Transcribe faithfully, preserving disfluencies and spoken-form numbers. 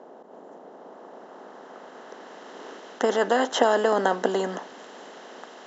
передача алена блин